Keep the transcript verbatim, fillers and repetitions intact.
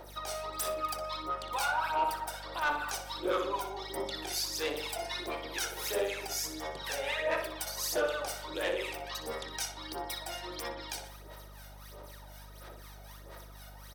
Losing your face, they're so late.